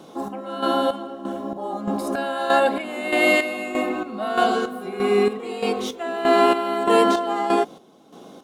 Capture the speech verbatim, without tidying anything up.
und der Himmel für ihn